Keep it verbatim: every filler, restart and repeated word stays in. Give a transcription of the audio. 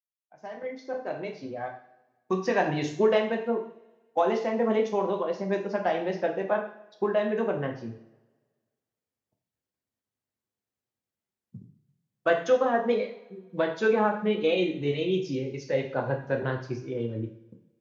Assignments sir करने चाहिए यार, खुद से करनी है। स्कूल टाइम पे तो, कॉलेज टाइम पे भले ही छोड़ दो, कॉलेज टाइम पे तो सब टाइम वेस्ट करते हैं, पर स्कूल टाइम पे तो करना चाहिए। बच्चों का हाथ में, बच्चों के हाथ में ए देने ही चाहिए, इस टाइप का हद करना चाहिए ए आई वाली।